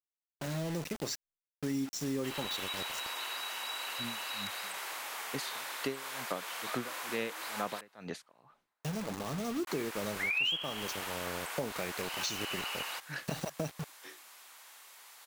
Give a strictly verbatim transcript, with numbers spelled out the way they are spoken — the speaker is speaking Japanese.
ああ、でも結構スイーツ寄りかもしれないです。うんうんうん。え、それってなんか独学で学ばれたんですか？いや、なんか学ぶというか、なんか図書館でその本借りてお菓子作りと